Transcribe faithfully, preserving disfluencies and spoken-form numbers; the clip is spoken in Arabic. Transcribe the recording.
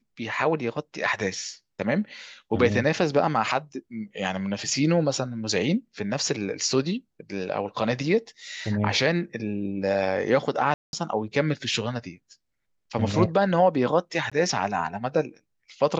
بيحاول يغطي احداث، تمام، تمام. وبيتنافس بقى مع حد م- يعني منافسينه مثلا مذيعين في نفس ال- الاستوديو ال- او القناه ديت، تمام. عشان ال- ياخد اعلى مثلا او يكمل في الشغلانه ديت. فمفروض تمام. بقى ان هو بيغطي احداث على على مدى الفتره